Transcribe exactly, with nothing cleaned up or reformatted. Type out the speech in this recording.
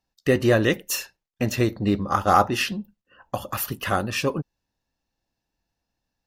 Der Dialekt enthält neben arabischen auch afrikanische und